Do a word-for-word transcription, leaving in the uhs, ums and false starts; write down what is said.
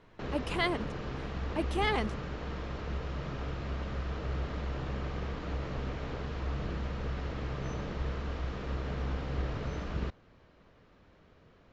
I can't. I can't.